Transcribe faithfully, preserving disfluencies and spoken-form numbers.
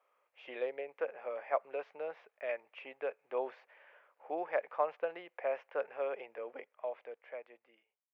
She lamented her helplessness and chided those who had constantly pestered her in the wake of the tragedy.